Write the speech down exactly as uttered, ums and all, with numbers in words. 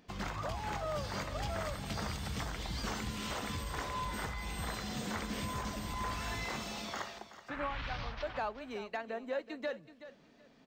Xin hoan chào mừng tất cả quý vị đang đến với chương trình